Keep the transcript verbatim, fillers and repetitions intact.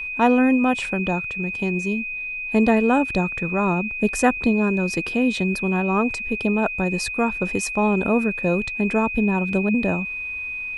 I learned much from Doctor Mackenzie, and I love Doctor Rob, excepting on those occasions when I long to pick him up by the scruff of his fawn overcoat and drop him out of the window.